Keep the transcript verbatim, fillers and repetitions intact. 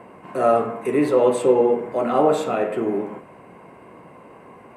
uh, it is also on our side to